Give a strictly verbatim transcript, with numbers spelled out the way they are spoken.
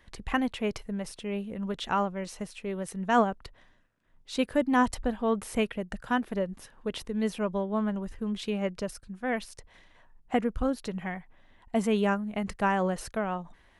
to penetrate the mystery in which Oliver's history was enveloped, she could not but hold sacred the confidence which the miserable woman with whom she had just conversed had reposed in her, as a young and guileless girl.